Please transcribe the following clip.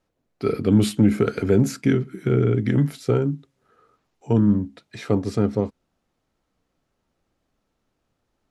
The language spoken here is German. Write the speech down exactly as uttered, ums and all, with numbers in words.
Da, da müssten wir für Events ge äh, geimpft sein. Und ich fand das einfach,